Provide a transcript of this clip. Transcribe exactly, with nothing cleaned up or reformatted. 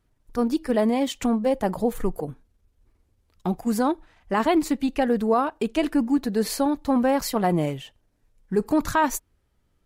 tandis que la neige tombait à gros flocons. En cousant, la reine se piqua le doigt et quelques gouttes de sang tombèrent sur la neige. Le contraste